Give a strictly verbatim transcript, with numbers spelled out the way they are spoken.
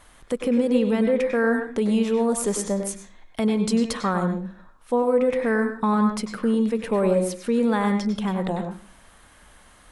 The committee rendered her the usual assistance, and in due time forwarded her on to Queen Victoria's free land in Canada.